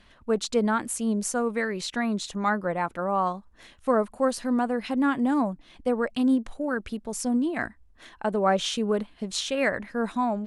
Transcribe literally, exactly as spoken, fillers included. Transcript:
which did not seem so very strange to Margaret after all, for of course her mother had not known there were any poor people so near. Otherwise she would have shared her home